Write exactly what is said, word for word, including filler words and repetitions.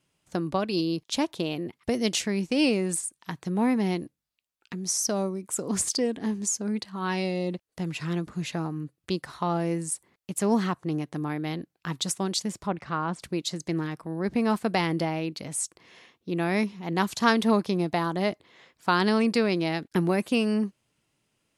and body check-in. But the truth is, at the moment, I'm so exhausted. I'm so tired. I'm trying to push on because it's all happening at the moment. I've just launched this podcast, which has been like ripping off a Band-Aid, just, you know, enough time talking about it, finally doing it. I'm working